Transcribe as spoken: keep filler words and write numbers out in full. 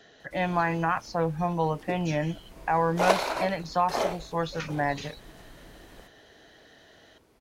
in my not-so-humble opinion, our most inexhaustible source of magic.